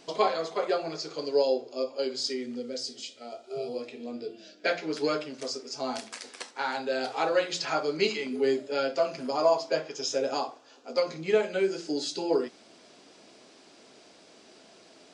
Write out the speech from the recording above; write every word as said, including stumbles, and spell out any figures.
I was quite, I was quite young when I took on the role of overseeing the message uh, uh, work in London. Becca was working for us at the time, and uh, I'd arranged to have a meeting with uh, Duncan, but I'd asked Becca to set it up. Now, Duncan, you don't know the full story.